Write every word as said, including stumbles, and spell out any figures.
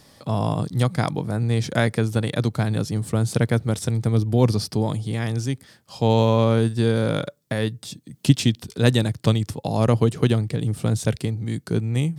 a nyakába venni, és elkezdeni edukálni az influencereket, mert szerintem ez borzasztóan hiányzik, hogy egy kicsit legyenek tanítva arra, hogy hogyan kell influencerként működni,